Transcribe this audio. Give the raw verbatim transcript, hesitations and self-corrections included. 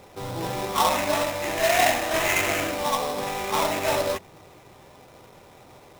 Holy Ghost.